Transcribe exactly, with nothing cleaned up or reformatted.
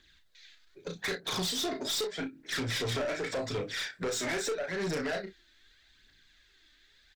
خصوصا خصوصا في, في, في, في اخر فتره. بس بحس الاغاني زمان